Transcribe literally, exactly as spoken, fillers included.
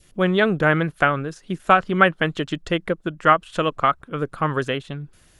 When young Diamond found this, he thought he might venture to take up the dropped shuttlecock of the conversation.